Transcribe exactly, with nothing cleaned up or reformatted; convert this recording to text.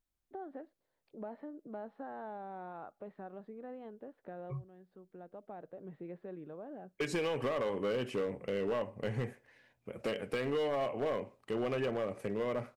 Entonces, vas a, vas a pesar los ingredientes, cada uno en su plato aparte. Me sigues el hilo, ¿verdad? Sí, sí, no, claro, de hecho, eh, wow. Te- tengo, ah, wow, qué buena llamada. Tengo ahora